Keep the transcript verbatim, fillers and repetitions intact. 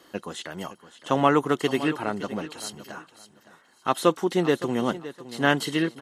될 것이라며 정말로 그렇게 되길 바란다고 밝혔습니다. 앞서 푸틴 대통령은 지난 칠 일